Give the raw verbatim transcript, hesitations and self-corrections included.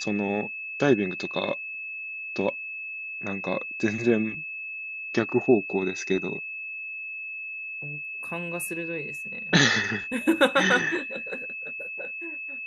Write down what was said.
その、ダイビングとかと、なんか全然逆方向ですけど、勘が鋭いですね。